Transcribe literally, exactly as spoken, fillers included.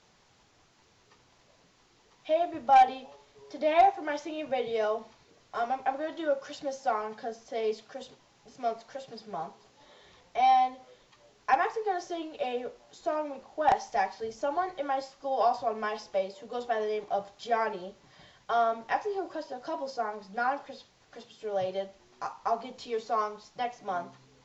Hey everybody, today for my singing video, um, I'm, I'm going to do a Christmas song because today's Christmas, this month's Christmas month, and I'm actually going to sing a song request. Actually, someone in my school, also on MySpace, who goes by the name of Johnny, um, actually he requested a couple songs non-Christmas related. I'll get to your songs next month.